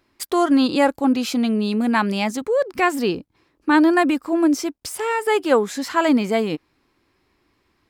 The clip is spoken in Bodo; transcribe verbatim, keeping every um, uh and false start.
स्ट'रनि एयार कन्दिसनिंनि मोनामनाया जोबोद गाज्रि, मानोना बेखौ मोनसे फिसा जायगायावसो सालायनाय जायो।